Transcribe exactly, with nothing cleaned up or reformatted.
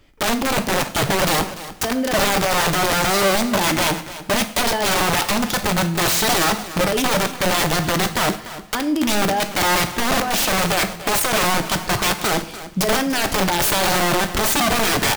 ತಂಗಿರಪುರಕ್ಕೆ ಹೋಗಿ ಚಂದ್ರರಾಜರಾಜ ವಿಠಲ ಎಂಬ ಅಂಕಿತವಿದ್ದ ಶಿಲೆ ದೈವದತ್ತನಾಗಿ ದೊರೆತು ಅಂದಿನಿಂದ ತನ್ನ ಪೂರ್ವಾಶ್ರಮದ ಹೆಸರನ್ನು ಕಿತ್ತು ಹಾಕಿ ಜಗನ್ನಾಥದಾಸ ಎಂಬ ಪ್ರಸಿದ್ಧನಾದ.